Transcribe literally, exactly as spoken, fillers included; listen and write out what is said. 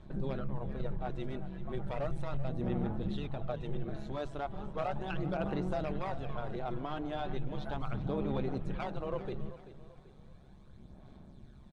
الدول الأوروبية القادمين من فرنسا، القادمين من بلجيكا، القادمين من سويسرا. وأردنا يعني بعث رسالة واضحة لألمانيا، للمجتمع الدولي وللاتحاد الأوروبي